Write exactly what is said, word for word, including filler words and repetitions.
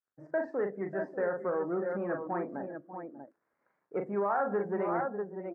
especially if you're just there for a routine appointment. If you are visiting